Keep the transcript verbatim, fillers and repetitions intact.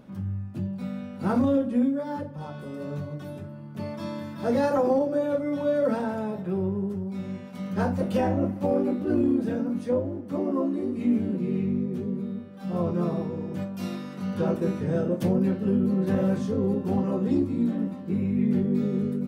I'm gonna do right, Papa. I got a home everywhere I go. Got the California blues, and I'm sure gonna leave you here. Oh no, got the California blues, and I'm sure gonna leave you here.